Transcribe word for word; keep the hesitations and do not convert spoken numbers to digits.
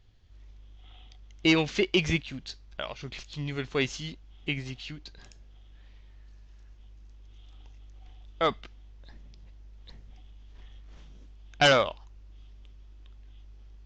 Et on fait execute. Alors je clique une nouvelle fois ici, execute. Hop. Alors,